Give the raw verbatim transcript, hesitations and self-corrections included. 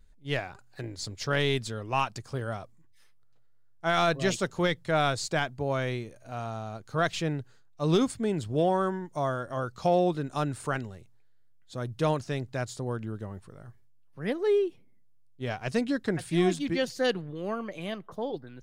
Yeah, and some trades are a lot to clear up. Uh, right. Just a quick uh, stat boy uh, correction. Aloof means warm or, or cold and unfriendly. So I don't think that's the word you were going for there. Really? Yeah, I think you're confused. I feel like you just said warm and cold in the